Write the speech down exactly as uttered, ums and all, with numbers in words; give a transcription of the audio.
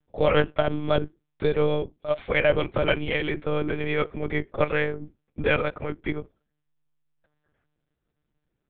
corren tan mal, pero afuera con toda la niebla y todo el enemigo como que corre de verdad como el pico.